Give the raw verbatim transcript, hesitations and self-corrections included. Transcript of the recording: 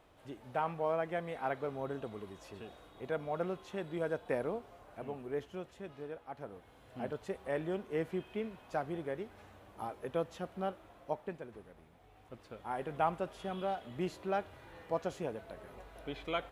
জি, দাম বলার আগে আমি আরেকবার মডেলটা বলে দিচ্ছি। এটার মডেল হচ্ছে দুই হাজার তেরো এবং রেজিস্ট্রি হচ্ছে দুই হাজার আঠারো। আর এটা হচ্ছে এলিয়ন এ ফিফটিন চাবির গাড়ি, আর এটা হচ্ছে আপনার অকটেন চালিত গাড়ি। আচ্ছা, আর এটার দাম চাচ্ছি আমরা বিশ লাখ পঁচাশি হাজার টাকা। বিশ লাখ